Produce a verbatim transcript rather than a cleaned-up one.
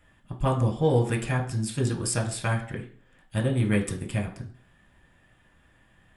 Upon the whole, the captain's visit was satisfactory, at any rate to the captain.